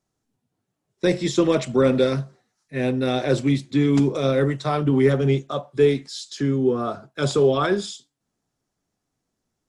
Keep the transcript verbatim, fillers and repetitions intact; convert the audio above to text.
Thank you so much, Brenda. And uh, as we do uh, every time, do we have any updates to uh, S O Is?